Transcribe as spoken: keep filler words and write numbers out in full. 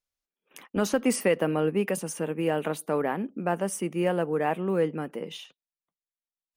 No satisfet amb el vi que se servia al restaurant, va decidir elaborar-lo ell mateix.